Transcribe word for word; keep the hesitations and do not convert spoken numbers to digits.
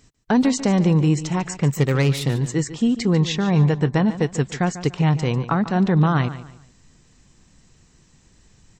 Understanding these tax considerations is key to ensuring that the benefits of trust decanting aren't undermined.